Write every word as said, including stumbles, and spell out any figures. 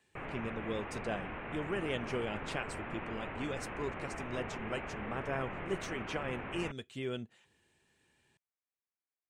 in the world today. You'll really enjoy our chats with people like U S broadcasting legend Rachel Maddow, literary giant Ian McEwan,